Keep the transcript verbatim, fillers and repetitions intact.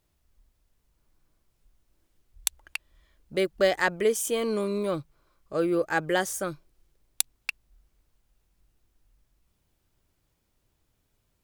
Bekpe ablesien nonyo oyo ablasan.